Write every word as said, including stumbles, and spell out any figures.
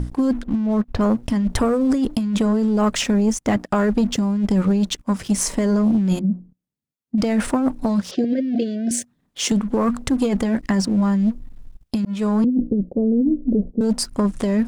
good mortal can thoroughly enjoy luxuries that are beyond the reach of his fellow men. Therefore, all human beings should work together as one, enjoying equally the fruits of their